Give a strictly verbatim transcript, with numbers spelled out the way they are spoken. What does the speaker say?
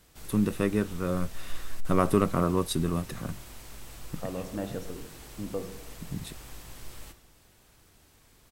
الكرتون ده فاجر. آه، هبعتهولك على الواتس دلوقتي حالا. خلاص ماشي يا صديقي، منتظر.